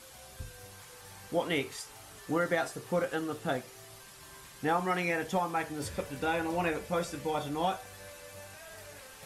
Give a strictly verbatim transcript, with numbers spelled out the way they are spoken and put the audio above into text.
What next? We're about to put it in the pig. Now I'm running out of time making this clip today and I want to have it posted by tonight.